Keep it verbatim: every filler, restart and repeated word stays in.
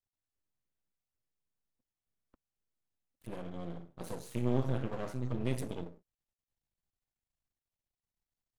Claro, no, no. O sea, sí me gusta la preparación de con leche, pero